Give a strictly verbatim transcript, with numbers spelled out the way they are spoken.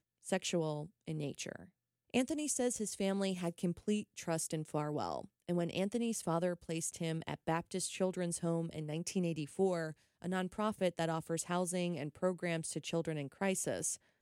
sexual in nature. Anthony says his family had complete trust in Farwell, and when Anthony's father placed him at Baptist Children's Home in nineteen eighty-four, a nonprofit that offers housing and programs to children in crisis,